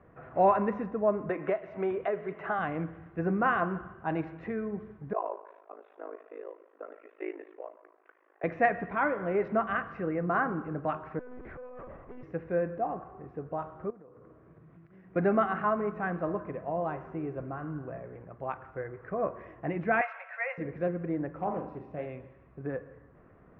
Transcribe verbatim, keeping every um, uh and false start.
Or, and this is the one that gets me every time, there's a man and his two dogs on a snowy field. I don't know if you've seen this one. Except apparently it's not actually a man in a black fur coat. It's a furred dog. It's a black poodle. But no matter how many times I look at it, all I see is a man wearing a black furry coat. And it drives me crazy because everybody in the comments is saying that